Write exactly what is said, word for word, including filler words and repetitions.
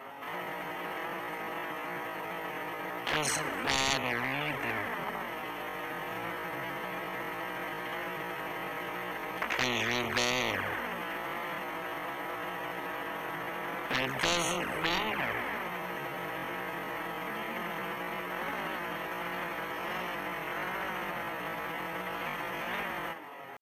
Doesn't matter either. You're there. It doesn't matter.